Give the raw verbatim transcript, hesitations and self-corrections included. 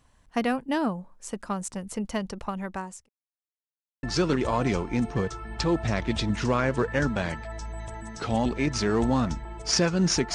I don't know, said Constance, intent upon her basket. Auxiliary audio input, tow package and driver airbag. Call eight zero one, seven six